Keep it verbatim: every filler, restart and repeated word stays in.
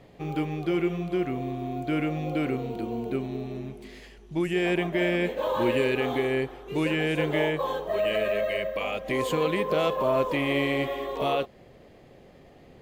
Dum durum durum durum durum dum dum. Bullerengue, bullerengue, bullerengue, bullerengue, pa' ti solita, pa' ti, pa'